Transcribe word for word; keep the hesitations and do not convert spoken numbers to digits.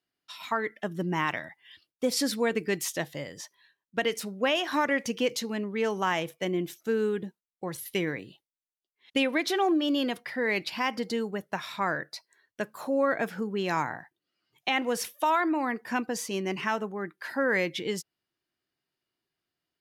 heart of the matter. This is where the good stuff is. But it's way harder to get to in real life than in food or theory. The original meaning of courage had to do with the heart, the core of who we are, and was far more encompassing than how the word courage is